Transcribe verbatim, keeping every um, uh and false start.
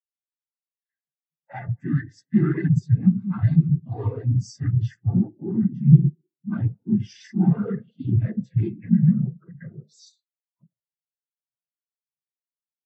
After experiencing a mind-blowing search for Orgy, Mike was sure he had taken an overdose.